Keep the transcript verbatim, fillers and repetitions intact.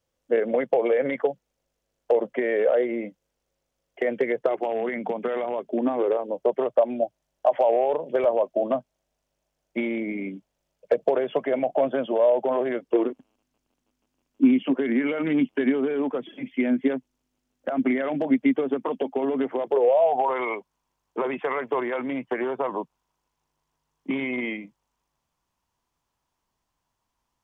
eh, muy polémico, porque hay gente que está a favor y en contra de las vacunas, ¿verdad? Nosotros estamos a favor de las vacunas y es por eso que hemos consensuado con los directores y sugerirle al Ministerio de Educación y Ciencias ampliar un poquitito ese protocolo que fue aprobado por el, la Vicerrectoría del Ministerio de Salud. Y